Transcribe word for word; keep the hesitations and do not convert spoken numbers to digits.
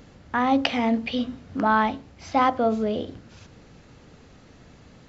I can pin my subway.